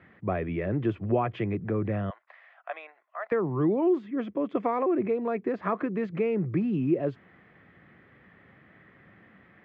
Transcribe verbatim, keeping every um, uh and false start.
by the end, just watching it go down. I mean, aren't there rules you're supposed to follow in a game like this? How could this game be as